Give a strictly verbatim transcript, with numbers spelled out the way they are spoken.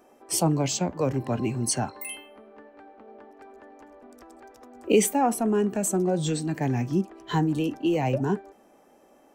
सङ्घर्ष गर्नुपर्ने हुन्छ। यस्ता असमानतासँग जुझ्नका लागि हामीले एआईमा